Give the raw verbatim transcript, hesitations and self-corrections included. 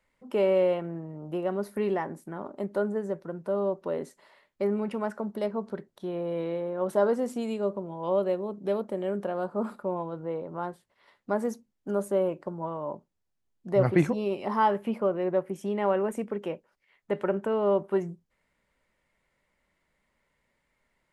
que, mm, digamos, freelance, ¿no? Entonces, de pronto, pues, es mucho más complejo porque, o sea, a veces sí digo como, oh, debo, debo tener un trabajo como de más, más es, no sé, como de ¿Más fijo? oficina, ajá, de fijo, de, de oficina o algo así, porque de pronto, pues